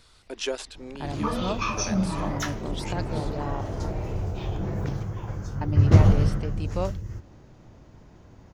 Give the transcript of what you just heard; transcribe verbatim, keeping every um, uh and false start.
Ahora mismo me consta que la, la medida de este tipo